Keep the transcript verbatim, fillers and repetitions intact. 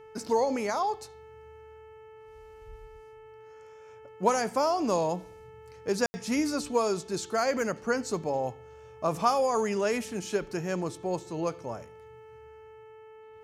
Just throw me out? What I found, though, is that Jesus was describing a principle of how our relationship to him was supposed to look like.